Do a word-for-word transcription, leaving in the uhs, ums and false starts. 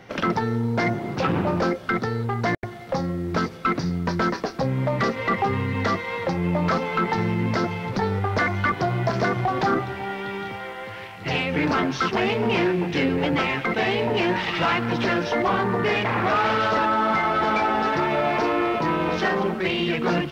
Everyone's swinging, doing their thing. Life is just one big ride. So be a good